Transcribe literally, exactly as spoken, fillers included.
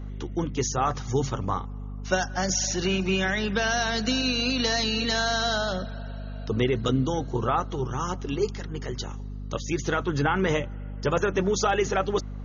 तो उनके साथ वो फरमा, फ़अस्रि बिइबादी लैला, तो मेरे बंदों को रातों रात लेकर निकल जाओ। तफसीर सिरातुल जिनान में है, जब हजरत मूसा अलैहिस्सलातु